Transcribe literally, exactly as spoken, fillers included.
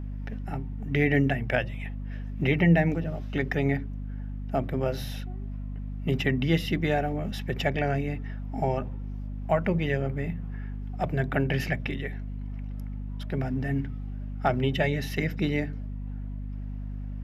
फिर आप date and time पे आ जाइए। डेट एंड टाइम को जब आप क्लिक करेंगे तो आपके पास नीचे डी एस सी पी आ रहा होगा, उस पर चेक लगाइए और ऑटो की जगह पे अपना कंट्री सेलेक्ट कीजिए। उसके बाद देन आप नीचे आइए, सेव कीजिए